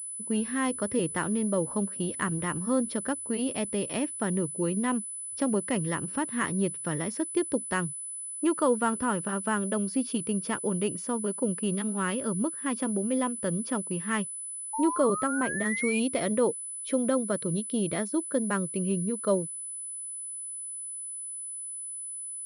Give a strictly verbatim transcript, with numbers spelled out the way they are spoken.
Quý hai có thể tạo nên bầu không khí ảm đạm hơn cho các quỹ E T F vào nửa cuối năm, trong bối cảnh lạm phát hạ nhiệt và lãi suất tiếp tục tăng. Nhu cầu vàng thỏi và vàng đồng duy trì tình trạng ổn định so với cùng kỳ năm ngoái ở mức hai trăm bốn mươi lăm tấn trong quý hai. Nhu cầu tăng mạnh đáng chú ý tại Ấn Độ, Trung Đông và Thổ Nhĩ Kỳ đã giúp cân bằng tình hình nhu cầu